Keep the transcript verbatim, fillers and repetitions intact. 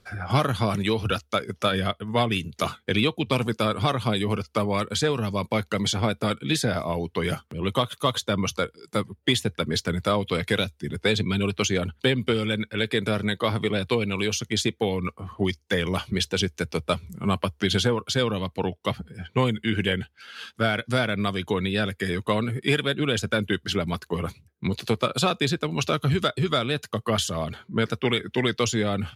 harhaan johdatta ja valinta. Eli joku tarvitaan harhaan johdattavaan seuraavaan paikkaan, missä haetaan lisää autoja. Meillä oli kaksi, kaksi tämmöistä pistettä, mistä niitä autoja kerättiin. Että ensimmäinen oli tosiaan Pempöölen legendaarinen kahvila ja toinen oli jossakin Sipoon huitteilla, mistä sitten tota, napattiin se seura- seuraava porukka noin yhden väär- väärän navigoinnin jälkeen, joka on hirveän yleistä tämän tyyppisillä matkoilla. Mutta tota, saatiin sitten mun mielestä aika hyvä, hyvä letka kasaan. Meiltä tuli, tuli tosiaan